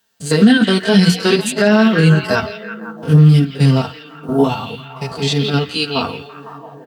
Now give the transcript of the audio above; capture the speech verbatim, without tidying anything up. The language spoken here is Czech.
Zejména velká historická linka pro mě byla wow, jakože velký wow.